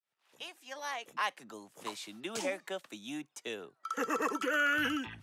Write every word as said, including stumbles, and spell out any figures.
If you like, I could go fishing. New haircut for you, too. Okay.